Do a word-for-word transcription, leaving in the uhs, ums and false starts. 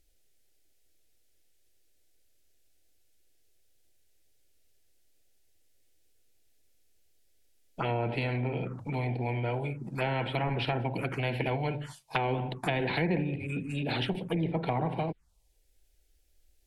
اه دي بوينت مهمة أوي. ده أنا بصراحة مش عارف آكل أكل ني في الأول. هقعد آه، الحاجات اللي اللي هشوف أي فاكهة أعرفها